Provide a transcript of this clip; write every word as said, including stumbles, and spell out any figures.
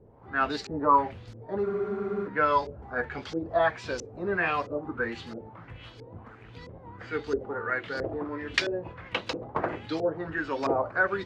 Now this can go anywhere to go. I have complete access in and out of the basement. Simply put it right back in when you're finished. Door hinges allow everything.